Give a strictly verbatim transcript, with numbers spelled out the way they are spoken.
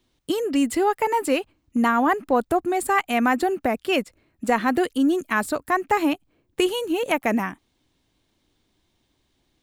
ᱤᱧ ᱨᱤᱡᱷᱟᱹᱣ ᱟᱠᱟᱱᱟ ᱡᱮ ᱱᱟᱶᱟᱱ ᱯᱚᱛᱚᱵ ᱢᱮᱥᱟ ᱮᱢᱟᱡᱚᱱ ᱯᱮᱠᱮᱡᱽ, ᱡᱟᱦᱟᱸ ᱫᱚ ᱤᱧᱤᱧ ᱟᱥᱚᱜ ᱠᱟᱱ ᱛᱟᱦᱮᱸ, ᱛᱤᱦᱤᱧ ᱦᱮᱡ ᱟᱠᱟᱱᱟ ᱾